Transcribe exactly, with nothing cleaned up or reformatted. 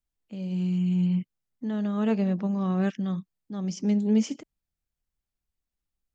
Eh, no, no, ahora que me pongo a ver, no. No, me, hic- me, me hiciste